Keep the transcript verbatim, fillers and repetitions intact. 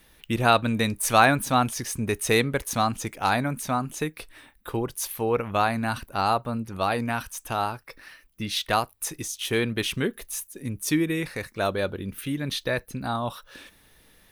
Wir haben den zweiundzwanzigsten Dezember zweitausendeinundzwanzig, kurz vor Weihnachtabend, Weihnachtstag. Die Stadt ist schön beschmückt in Zürich, ich glaube aber in vielen Städten auch.